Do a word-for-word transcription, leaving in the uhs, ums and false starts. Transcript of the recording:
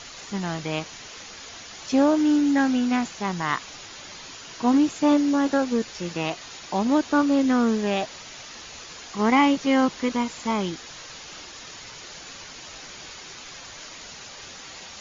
すので、町民の皆様、ごみ船窓口でお求めの上、ご来場ください。